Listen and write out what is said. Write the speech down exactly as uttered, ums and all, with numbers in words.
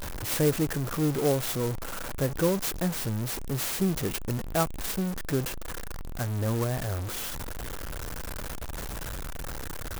safely conclude also that God's essence is seated in absolute good and nowhere else.